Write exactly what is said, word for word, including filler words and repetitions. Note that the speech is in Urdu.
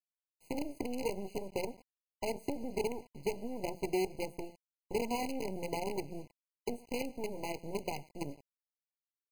ایڈیشن پر اور سب دن جگو واسودیو جیسے روحانی رہنماؤں نے بھی اس کھیل کی حمایت میں بات کی.